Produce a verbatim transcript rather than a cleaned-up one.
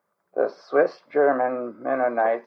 The Swiss German Mennonites